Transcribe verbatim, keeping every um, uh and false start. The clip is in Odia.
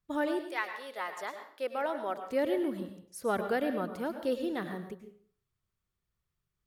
ଭଳି ତ୍ୟାଗୀ ରାଜା କେବଳ ମର୍ତ୍ତ୍ୟରେ ନୁହେଁ, ସ୍ୱର୍ଗରେ ମଧ୍ୟ କେହି ନାହାନ୍ତି।